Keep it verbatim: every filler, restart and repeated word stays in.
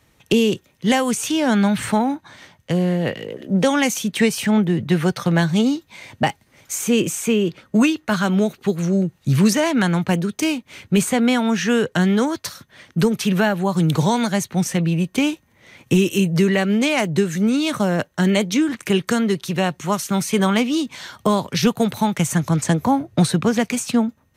Et là aussi, un enfant, euh, dans la situation de, de votre mari, bah, c'est, c'est, oui, par amour pour vous, il vous aime, à n'en pas douter, mais ça met en jeu un autre dont il va avoir une grande responsabilité et, et de l'amener à devenir euh, un adulte, quelqu'un de qui va pouvoir se lancer dans la vie. Or, je comprends qu'à cinquante-cinq ans, on se pose la question.